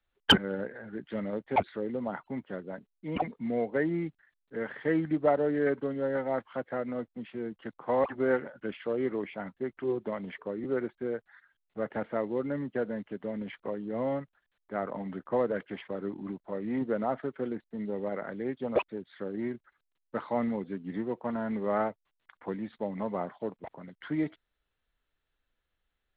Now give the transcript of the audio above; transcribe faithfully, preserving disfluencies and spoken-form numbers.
جنایات اسرائیل رو محکوم کردن. این موقعی خیلی برای دنیای غرب خطرناک میشه که کار به قشرهای روشنفکر و دانشگاهی برسه و تصور نمیکردن که دانشگاهیان در آمریکا و در کشور اروپایی به نفع فلسطین و بر علیه جنایات اسرائیل بخوان موضع‌گیری بکنن و پلیس با اونا برخورد بکنه. توی